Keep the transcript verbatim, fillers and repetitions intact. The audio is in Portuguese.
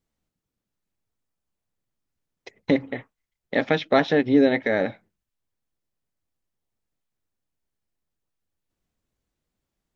É, faz parte da vida, né, cara?